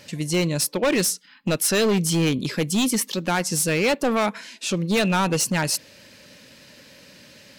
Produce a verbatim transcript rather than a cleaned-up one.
ведение сторис на целый день и ходить и страдать из-за этого, что мне надо снять.